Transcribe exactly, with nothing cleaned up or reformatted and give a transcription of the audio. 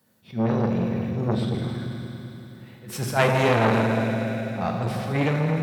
humility and foolishness. It's this idea of, uh, of freedom